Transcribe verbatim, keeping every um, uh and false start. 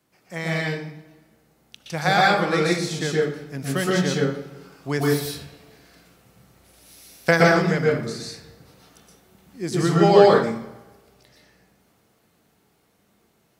And to have a relationship and friendship with family members is rewarding.